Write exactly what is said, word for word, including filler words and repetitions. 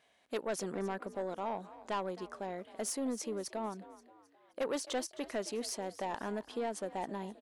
"It wasn't remarkable at all," Dolly declared, as soon as he was gone. "It was just because you said that on the piazza that night.